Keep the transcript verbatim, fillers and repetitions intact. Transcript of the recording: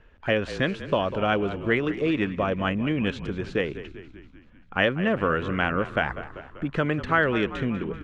I have since thought that I was greatly aided by my newness to this age. I have never, as a matter of fact, become entirely attuned to it.